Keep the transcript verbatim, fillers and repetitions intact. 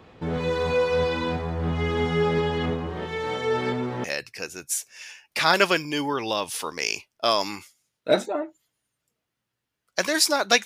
Because it's kind of a newer love for me. Um, That's fine. And there's not, like,